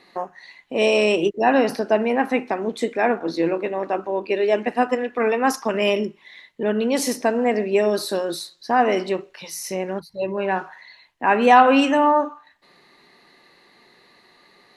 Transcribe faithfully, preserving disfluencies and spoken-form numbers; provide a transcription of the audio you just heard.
Eh, y claro, esto también afecta mucho y claro, pues yo lo que no tampoco quiero, ya empezar a tener problemas con él. Los niños están nerviosos, ¿sabes? Yo qué sé, no sé, mira, había oído